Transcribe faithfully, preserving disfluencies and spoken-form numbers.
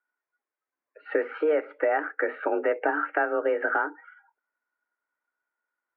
Ceux-ci espèrent que son départ favorisera